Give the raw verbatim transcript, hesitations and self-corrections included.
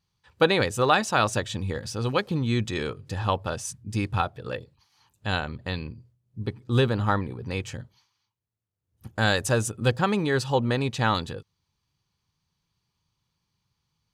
But anyways, the lifestyle section here says, what can you do to help us depopulate um, and be- live in harmony with nature? Uh, it says, the coming years hold many challenges.